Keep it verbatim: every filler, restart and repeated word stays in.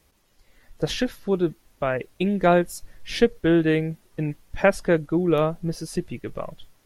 Das Schiff wurde bei Ingalls Shipbuilding in Pascagoula, Mississippi gebaut.